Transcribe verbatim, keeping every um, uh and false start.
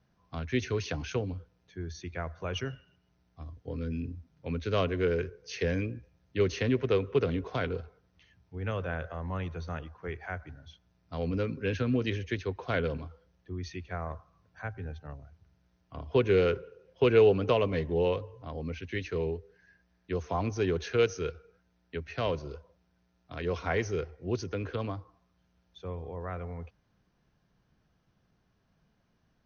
啊，追求享受吗 ？To seek out pleasure. 啊，我们我们知道这个钱有钱就不等不等于快乐。We know that uh, money does not equate happiness. 啊，我们的人生目的是追求快乐吗 ？Do we seek out happiness in our life? 啊，或者或者我们到了美国啊，我们是追求有房子、有车子、有票子，啊，有孩子，五子登科吗 ？So, or rather, when we